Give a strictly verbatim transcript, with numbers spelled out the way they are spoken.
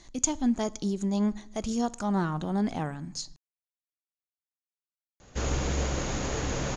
It happened that evening that he had gone out on an errand.